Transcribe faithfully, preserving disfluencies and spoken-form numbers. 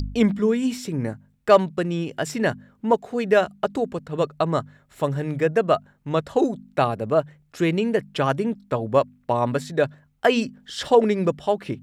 ꯏꯝꯄ꯭ꯂꯣꯌꯤꯁꯤꯡꯅ company ꯑꯁꯤꯅ ꯃꯈꯣꯏꯗ ꯑꯇꯣꯞꯄ ꯊꯕꯛ ꯑꯃ ꯐꯪꯍꯟꯒꯗꯕ ꯃꯊꯧ ꯇꯥꯗꯕ ꯇ꯭ꯔꯦꯅꯤꯡꯗ ꯆꯥꯗꯤꯡ ꯇꯧꯕ ꯄꯥꯝꯕꯁꯤꯗ ꯑꯩ ꯁꯥꯎꯅꯤꯡꯕ ꯐꯥꯎꯈꯤ ꯫